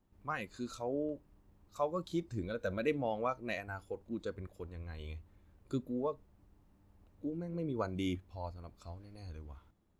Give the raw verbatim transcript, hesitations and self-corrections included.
ไม่คือเขาเขาก็คิดถึงแต่ไม่ได้มองว่าในอนาคตกูจะเป็นคนยังไงไงคือกูว่ากูแม่งไม่มีวันดีพอสำหรับเขาแน่ๆเลยว่ะ